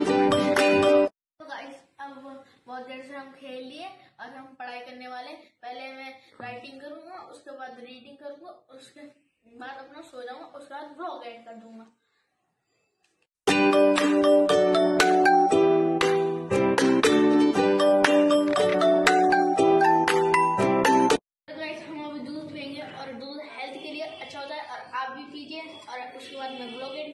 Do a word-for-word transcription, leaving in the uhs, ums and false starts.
तो गाइस अब बहुत देर से हम खेल लिए और हम पढ़ाई करने वाले। पहले मैं राइटिंग करूंगा, उसके बाद रीडिंग करूंगा, उसके बाद अपना सो जाऊंगा, उसके बाद व्लॉग एड कर दूंगा। तो गाइस हम अभी दूध पियेंगे और दूध हेल्थ के लिए अच्छा होता है और आप भी पीजिए और उसके बाद मैं व्लॉग एड